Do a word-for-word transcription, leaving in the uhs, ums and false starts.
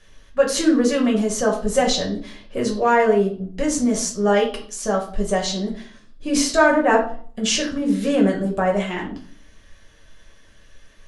But soon resuming his self-possession, his wily, business-like self-possession, he started up and shook me vehemently by the hand.